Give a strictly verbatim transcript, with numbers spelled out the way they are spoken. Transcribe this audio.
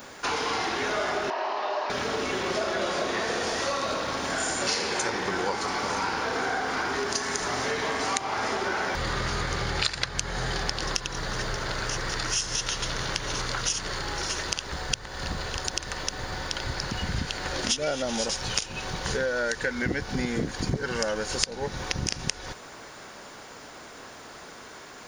كلب الوطن. لا لا ما رحتش، كلمتني كتير على اساس اروح.